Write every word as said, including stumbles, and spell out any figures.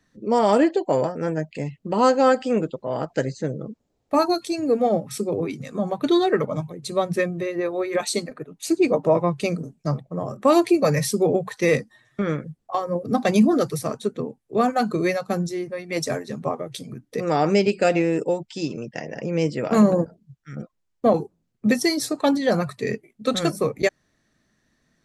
まあ、あれとかはなんだっけバーガーキングとかはあったりするの？バーガーキングもすごい多いね。まあ、マクドナルドがなんか一番全米で多いらしいんだけど、次がバーガーキングなのかな。バーガーキングがね、すごい多くて、うん。あの、なんか日本だとさ、ちょっとワンランク上な感じのイメージあるじゃん、バーガーキングって。まあ、アメリカ流大きいみたいなイメージはあるかな。うん。うん。まあ、別にそういう感じじゃなくて、どっちかというと、